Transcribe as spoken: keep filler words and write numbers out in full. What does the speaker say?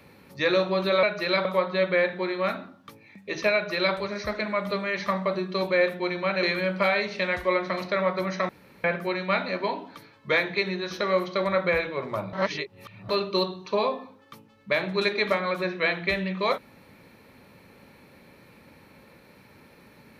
জেলা উপজেলার জেলা পর্যায়ে ব্যয়ের পরিমাণ, এছাড়া জেলা প্রশাসকের মাধ্যমে সম্পাদিত ব্যয়ের পরিমাণ, এমএফআই সেনা কল্যাণ সংস্থার মাধ্যমে ব্যয়ের পরিমাণ এবং ব্যাংকের নিজস্ব ব্যবস্থাপনা ব্যয়ের পরিমাণ। সকল তথ্য ব্যাংকগুলিকে বাংলাদেশ ব্যাংকের নিকট